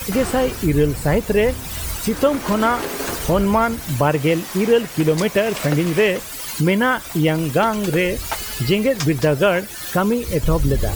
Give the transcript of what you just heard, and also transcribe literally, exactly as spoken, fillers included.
ᱜᱮᱥᱟᱭ ᱤᱨᱟᱹᱞ ᱥᱟᱹᱦᱤᱛ ᱨᱮ ᱪᱤᱛᱳᱢ ᱠᱷᱚᱱᱟᱜ ᱚᱱᱢᱟᱱ ᱵᱟᱨᱜᱮᱞ ᱤᱨᱟᱹᱞ ᱠᱤᱞᱳᱢᱤᱴᱟᱨ ᱥᱟᱺᱜᱤᱧ ᱨᱮ ᱢᱮᱱᱟᱜ ᱤᱭᱟᱝᱜᱟᱝ ᱨᱮ ᱡᱮᱜᱮᱫ ᱵᱤᱨᱫᱟᱹᱜᱟᱲ ᱠᱟᱹᱢᱤ ᱮᱛᱚᱦᱚᱵ ᱞᱮᱫᱟ ᱾